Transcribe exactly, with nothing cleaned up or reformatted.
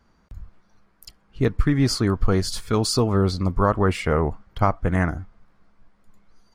He had previously replaced Phil Silvers in the Broadway show "Top Banana".